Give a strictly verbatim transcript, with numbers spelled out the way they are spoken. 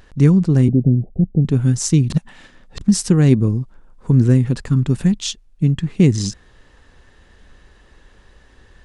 The old lady then stepped into her seat, Mister Abel, whom they had come to fetch, into his.